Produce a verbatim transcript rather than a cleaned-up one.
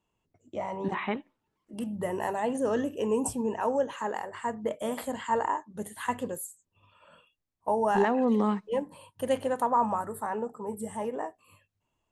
ده يعني حلو. جدا. انا عايزه اقولك ان انتي من اول حلقه لحد اخر حلقه بتضحكي بس. هو لا عادل والله. امام كده كده طبعا معروف عنه كوميديا هايله،